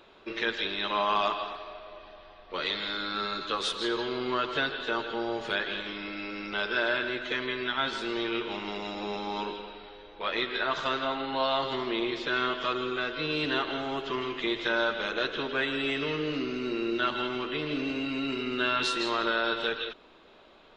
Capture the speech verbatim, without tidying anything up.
كثيرا وإن تصبروا وتتقوا فإن ذلك من عزم الأمور وإذ أخذ الله ميثاق الذين أوتوا الكتاب لتبيننه للناس ولا تكتمونه